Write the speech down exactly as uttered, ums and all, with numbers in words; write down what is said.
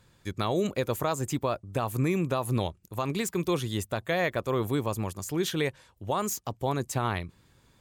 На ум это фраза типа «давным-давно». В английском тоже есть такая, которую вы, возможно, слышали: «once upon a time».